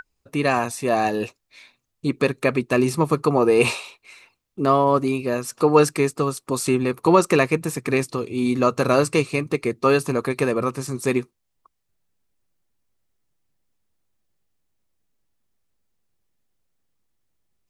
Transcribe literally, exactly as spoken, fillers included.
tira hacia el hipercapitalismo fue como de, no digas, ¿cómo es que esto es posible? ¿Cómo es que la gente se cree esto? Y lo aterrador es que hay gente que todavía se lo cree que de verdad es en serio.